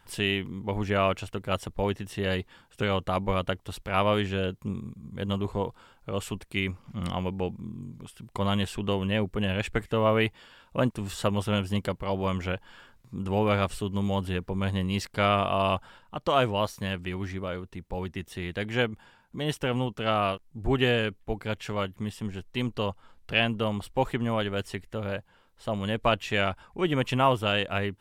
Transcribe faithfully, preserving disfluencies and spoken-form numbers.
si bohužiaľ častokrát sa politici aj z ktorého tábora takto správali, že jednoducho rozsudky alebo konanie súdov neúplne rešpektovali. Len tu samozrejme vzniká problém, že dôvera v súdnu moc je pomerne nízka a, a to aj vlastne využívajú tí politici. Takže minister vnútra bude pokračovať, myslím, že týmto trendom spochybňovať veci, ktoré sa mu nepáčia. Uvidíme, či naozaj aj